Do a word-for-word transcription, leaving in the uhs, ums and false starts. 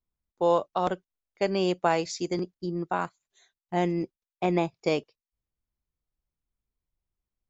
o organebau sydd yn un fath yn eneteg.